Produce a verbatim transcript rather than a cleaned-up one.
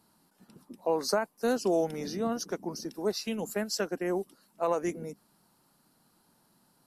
Els actes o omissions que constitueixin ofensa greu a la dignitat